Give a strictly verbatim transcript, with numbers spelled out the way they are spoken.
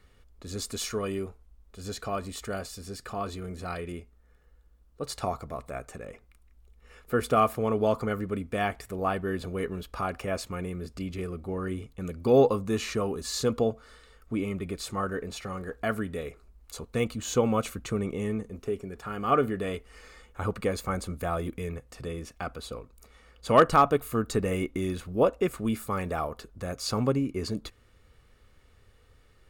Does this destroy you? Does this cause you stress? Does this cause you anxiety? Let's talk about that today. First off, I want to welcome everybody back to the Libraries and Weight Rooms podcast. My name is D J Ligori, and the goal of this show is simple. We aim to get smarter and stronger every day. So thank you so much for tuning in and taking the time out of your day. I hope you guys find some value in today's episode. So our topic for today is, what if we find out that somebody isn't